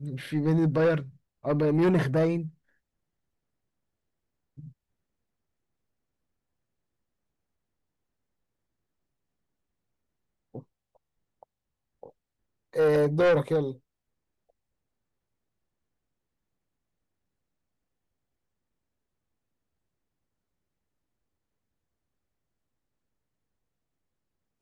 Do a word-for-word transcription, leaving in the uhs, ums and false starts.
في بين البايرن او بايرن ميونخ باين. آه، دورك يلا.